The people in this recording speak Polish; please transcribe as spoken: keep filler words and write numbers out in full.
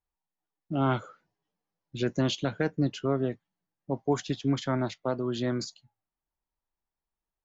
"Ach, że ten szlachetny człowiek opuścić musiał nasz padł ziemski!"